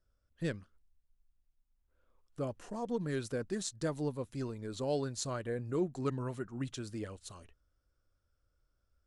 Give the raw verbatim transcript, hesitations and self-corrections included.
Him. The problem is that this devil of a feeling is all inside and no glimmer of it reaches the outside.